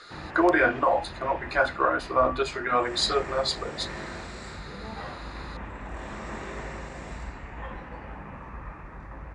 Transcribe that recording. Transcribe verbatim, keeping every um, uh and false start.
Gordian knot cannot be categorized without disregarding certain aspects.